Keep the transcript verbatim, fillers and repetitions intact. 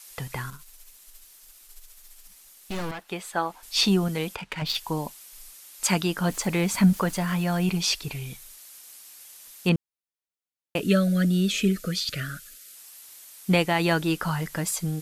도다. 여호와께서 시온을 택하시고 자기 거처를 삼고자 하여 이르시기를 이는 영원히 쉴 곳이라. 내가 여기 거할 것은